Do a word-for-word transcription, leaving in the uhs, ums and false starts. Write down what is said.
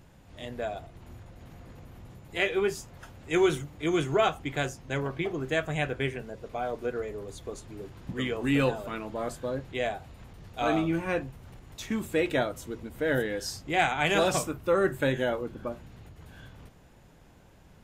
and uh, it, it was it was it was rough because there were people that definitely had the vision that the Bio Obliterator was supposed to be the real the real finale. final boss fight. Yeah, uh, I mean you had two fake outs with Nefarious. Yeah, I know. Plus the third fake out with the.